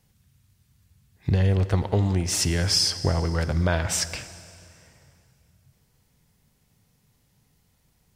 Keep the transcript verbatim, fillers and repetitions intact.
Nay, let them only see us while we wear the mask.